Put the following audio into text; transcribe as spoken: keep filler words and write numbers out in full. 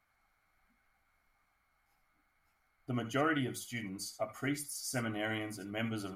The majority of students are priests, seminarians, and members of